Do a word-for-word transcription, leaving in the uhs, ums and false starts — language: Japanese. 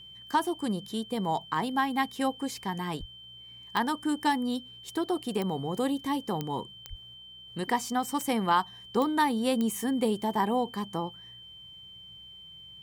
家族に聞いても曖昧な記憶しかない。あの空間にひとときでも戻りたいと思う。昔の祖先はどんな家に住んでいただろうかと、